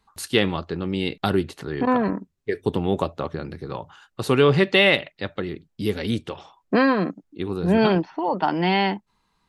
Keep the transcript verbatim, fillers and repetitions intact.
付き合いもあって飲み歩いてたというか、うん、ことも多かったわけなんだけど、それを経てやっぱり家がいいと、うん、いうことですね。うん、そうだね。